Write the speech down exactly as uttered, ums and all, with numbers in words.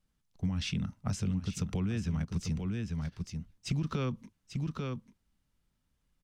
cu mașina, astfel încât mașina, să polueze mai puțin. Să polueze mai puțin. Sigur că, sigur că